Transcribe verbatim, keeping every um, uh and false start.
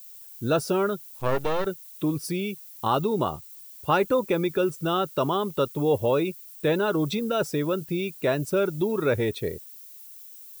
લસણ, હળદર, તુલસી, આદુમાં ફાયટોકેમિકલ્સના તમામ તત્વો હોઈ, તેના રોજિંદા સેવનથી કેન્સર દૂર રહે છે.